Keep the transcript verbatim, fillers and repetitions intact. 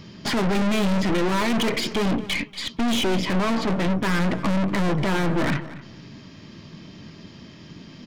Fossil remains of a large extinct species have also been found on Aldabra.